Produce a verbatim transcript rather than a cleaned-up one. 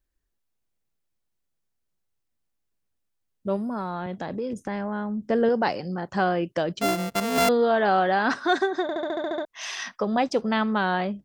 Đúng rồi, tại biết sao không? Cái lứa bạn mà thời cởi truồng tắm mưa rồi đó. Cũng mấy chục năm rồi.